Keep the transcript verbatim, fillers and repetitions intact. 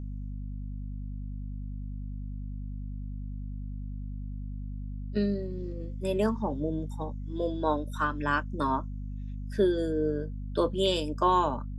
อืมในเรื่องของมุมของมุมมองความรักเนาะคือตัวพี่เองก็